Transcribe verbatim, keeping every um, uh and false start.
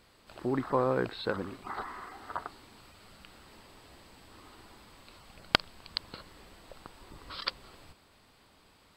forty-five seventy.